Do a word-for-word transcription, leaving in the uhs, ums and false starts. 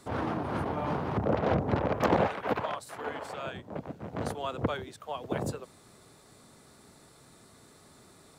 smooth as well. Pass through, so that's why the boat is quite wet at the